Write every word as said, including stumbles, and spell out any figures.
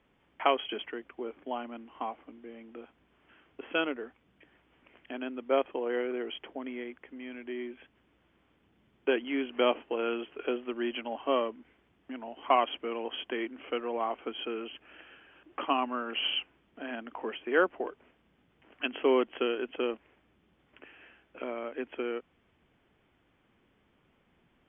House district, with Lyman Hoffman being the, the senator. And in the Bethel area, there's twenty-eight communities that use Bethel as, as the regional hub. You know, hospitals, state and federal offices, commerce, and of course the airport. And so it's a it's a uh, it's a